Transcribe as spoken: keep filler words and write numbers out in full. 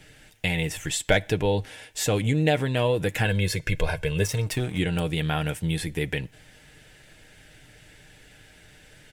and it's respectable. So you never know the kind of music people have been listening to. You don't know the amount of music they've been